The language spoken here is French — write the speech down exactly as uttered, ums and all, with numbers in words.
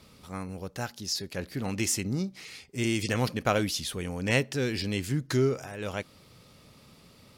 Un retard qui se calcule en décennies et évidemment je n'ai pas réussi, soyons honnêtes, je n'ai vu qu'à l'heure actuelle